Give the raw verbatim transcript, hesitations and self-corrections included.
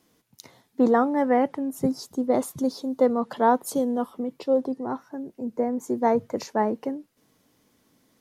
Wie lange werden sich die westlichen Demokratien noch mitschuldig machen, indem sie weiter schweigen?